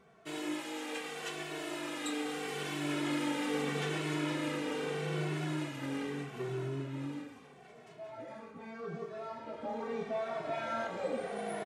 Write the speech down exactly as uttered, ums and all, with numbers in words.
forty-five thousand.